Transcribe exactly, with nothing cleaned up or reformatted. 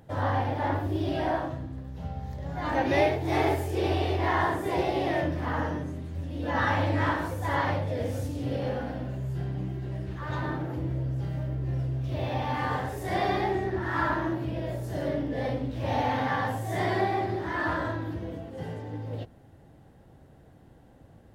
Seit an vier, damit es jeder sehen kann, die Weihnachtszeit ist hier. Kerzen an, wir zünden Kerzen an.